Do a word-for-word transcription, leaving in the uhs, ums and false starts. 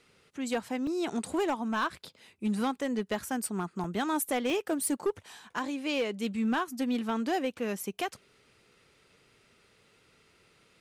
Plusieurs familles ont trouvé leur marque. Une vingtaine de personnes sont maintenant bien installées, comme ce couple arrivé début mars deux mille vingt-deux avec ses quatre